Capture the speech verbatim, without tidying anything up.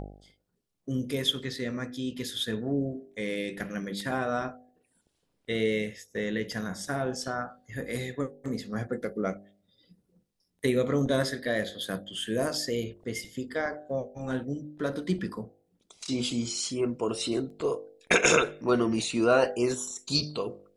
un queso que se llama aquí queso cebú, eh, carne mechada, este, le echan la salsa, es, es buenísimo, es espectacular. Te iba a preguntar acerca de eso, o sea, ¿tu ciudad se especifica con algún plato típico? Sí, sí, cien por ciento. Bueno, mi ciudad es Quito.